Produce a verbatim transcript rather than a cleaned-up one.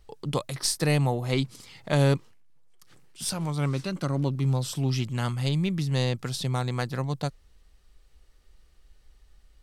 do extrémov, hej. E, samozrejme, tento robot by mal slúžiť nám, hej. My by sme proste mali mať robota,